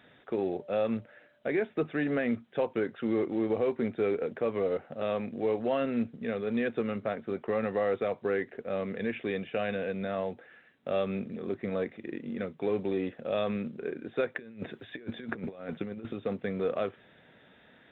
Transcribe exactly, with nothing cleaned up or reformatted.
Cool. Um, I guess the three main topics we were, we were hoping to cover um, were one, you know, the near-term impacts of the coronavirus outbreak, um, initially in China and now um, looking like, you know, globally. Um, second, C O two compliance. I mean, this is something that I've